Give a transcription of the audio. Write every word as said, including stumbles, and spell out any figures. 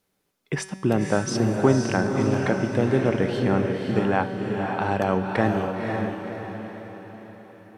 Esta planta se encuentra en la capital de la región de la Araucanía.